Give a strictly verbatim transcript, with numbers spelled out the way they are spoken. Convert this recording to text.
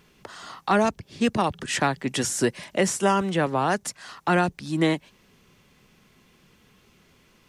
Arap hip hop şarkıcısı Eslam Cevat, Arap yine